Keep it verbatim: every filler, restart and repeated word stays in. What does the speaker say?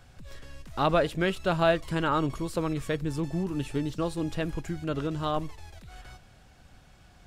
Aber ich möchte halt, keine Ahnung, Klostermann gefällt mir so gut und ich will nicht noch so einen Tempotypen da drin haben.